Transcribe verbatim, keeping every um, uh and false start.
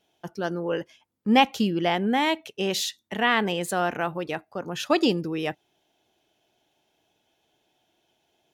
atlanul nekiül ennek, és ránéz arra, hogy akkor most hogy induljak.